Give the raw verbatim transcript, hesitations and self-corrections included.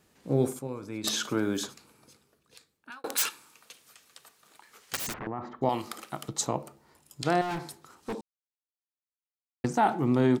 all four of these screws out. The last one at the top there. With that removed,